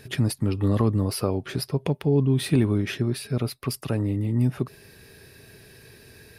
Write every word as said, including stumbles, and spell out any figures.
озабоченность международного сообщества по поводу усиливающегося распространения неинфекционных